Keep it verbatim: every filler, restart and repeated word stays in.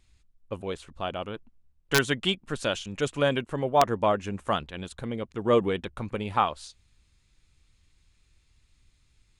a voice replied out of it. "There's a geek procession just landed from a water barge in front and is coming up the roadway to Company House."